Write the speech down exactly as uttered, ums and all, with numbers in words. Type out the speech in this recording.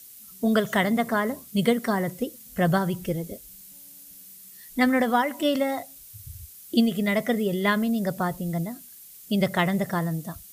உங்கள் கடந்த காலம் நிகழ்காலத்தை பிரபாவிக்கிறது. நம்மளோட வாழ்க்கையில் இன்றைக்கி நடக்கிறது எல்லாமே நீங்கள் பார்த்தீங்கன்னா இந்த கடந்த காலம்தான்.